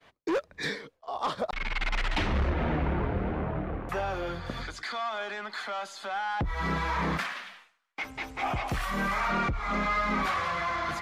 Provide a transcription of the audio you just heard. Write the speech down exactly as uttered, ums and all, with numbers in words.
It's caught in the crossfire.